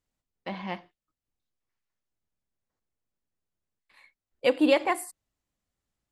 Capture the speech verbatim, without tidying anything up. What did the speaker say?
Aham. Eu queria ter.